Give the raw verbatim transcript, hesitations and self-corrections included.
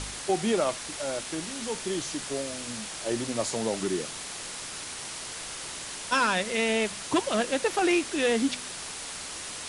Ô, Bira, é, feliz ou triste com a eliminação da Hungria? Ah, é, como, eu até falei, a gente